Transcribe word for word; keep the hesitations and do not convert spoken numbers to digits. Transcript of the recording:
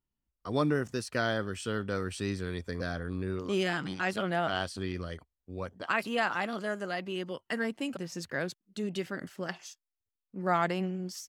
I wonder if this guy ever served overseas or anything like that, or knew. Yeah, I don't know. Capacity, like what? I, yeah, I don't know that I'd be able. And I think this is gross. Do different flesh rottings